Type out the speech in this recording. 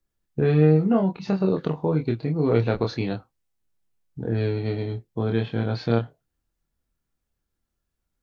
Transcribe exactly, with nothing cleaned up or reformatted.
Eh, no, quizás otro hobby que tengo es la cocina. Eh, podría llegar a ser.